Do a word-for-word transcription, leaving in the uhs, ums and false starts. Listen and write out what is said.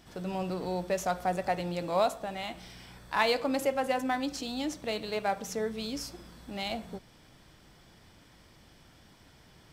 todo mundo, o pessoal que faz academia gosta, né? Aí eu comecei a fazer as marmitinhas para ele levar para o serviço, né?